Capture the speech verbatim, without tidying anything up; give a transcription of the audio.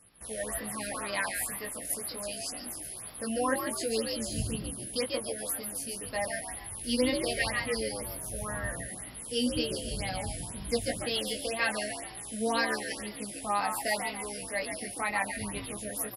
feels and how it reacts to different situations. The more situations you can get the wolves into, the better. Even if they have food or anything, you know, different things, if they have a water that you can cross, that'd be really great. You can find out if you can get your horse